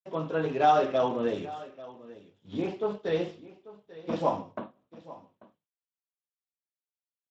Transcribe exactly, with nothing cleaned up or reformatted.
encontrar el grado de cada uno de ellos. Y estos tres, ¿qué son?